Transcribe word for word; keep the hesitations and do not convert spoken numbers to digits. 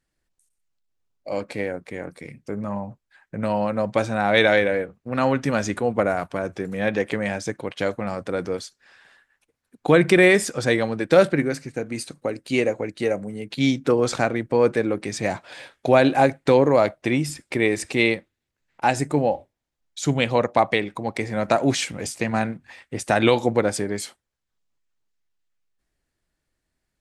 Ok, ok, ok. Entonces no, no, no pasa nada. A ver, a ver, a ver. Una última así como para, para terminar, ya que me dejaste corchado con las otras dos. ¿Cuál crees? O sea, digamos, de todas las películas que te has visto, cualquiera, cualquiera, muñequitos, Harry Potter, lo que sea, ¿cuál actor o actriz crees que hace como su mejor papel? Como que se nota, uff, este man está loco por hacer eso.